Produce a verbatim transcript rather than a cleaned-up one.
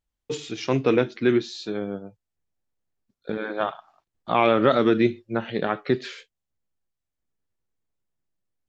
بص، الشنطة اللي هي بتتلبس آه، آه، على الرقبة دي، ناحية على الكتف.